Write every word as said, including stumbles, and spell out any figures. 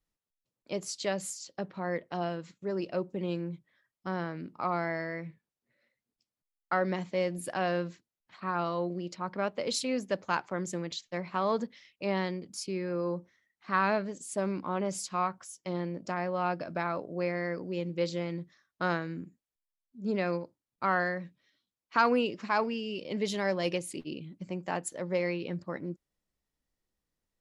it's just a part of really opening um, our our methods of how we talk about the issues, the platforms in which they're held, and to have some honest talks and dialogue about where we envision, um, you know, our how we how we envision our legacy. I think that's a very important